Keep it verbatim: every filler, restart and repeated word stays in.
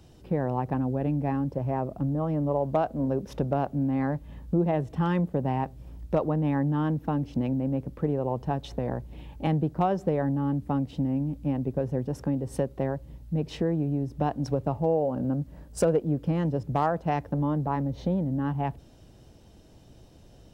care, like on a wedding gown, to have a million little button loops to button there. Who has time for that? But when they are non-functioning, they make a pretty little touch there. And because they are non-functioning, and because they're just going to sit there, make sure you use buttons with a hole in them so that you can just bar tack them on by machine and not have to